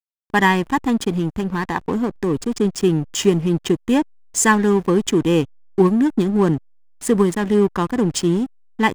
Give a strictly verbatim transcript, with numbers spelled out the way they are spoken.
Và Đài Phát thanh Truyền hình Thanh Hóa đã phối hợp tổ chức chương trình truyền hình trực tiếp giao lưu với chủ đề Uống nước nhớ nguồn. Sự buổi giao lưu có các đồng chí Lại